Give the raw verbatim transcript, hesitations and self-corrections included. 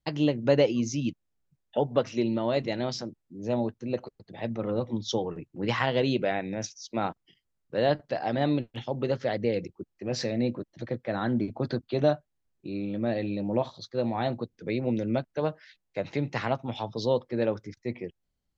عقلك بدأ يزيد، حبك للمواد. يعني أنا مثلا زي ما قلت لك كنت بحب الرياضات من صغري، ودي حاجه غريبه يعني الناس تسمعها. بدات انمي الحب ده في اعدادي. كنت مثلا ايه، كنت فاكر كان عندي كتب كده، اللي ما- اللي ملخص كده معين كنت بجيبه من المكتبه. كان في امتحانات محافظات كده لو تفتكر.